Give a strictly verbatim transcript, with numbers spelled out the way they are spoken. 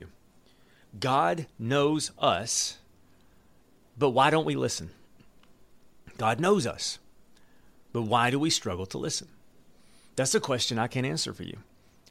God knows us, but why don't we listen? God knows us, but why do we struggle to listen? That's a question I can't answer for you.